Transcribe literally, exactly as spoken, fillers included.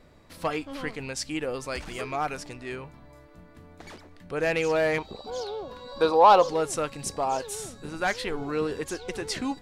fight freaking mosquitoes like the Yamadas can do. But anyway, there's a lot of blood-sucking spots. This is actually a really, it's a, it's a two,